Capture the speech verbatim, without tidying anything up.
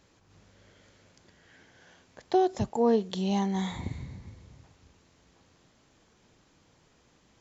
кто такой гена